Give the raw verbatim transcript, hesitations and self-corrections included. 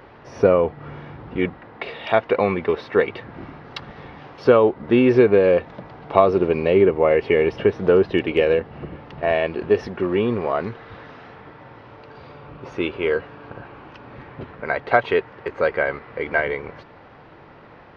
so you'd have to only go straight. So these are the positive and negative wires here. I just twisted those two together, and this green one, you see here, when I touch it, it's like I'm igniting